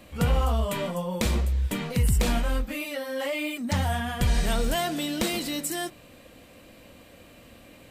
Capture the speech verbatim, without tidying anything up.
blow. It's gonna be a late night. Now let me lead you to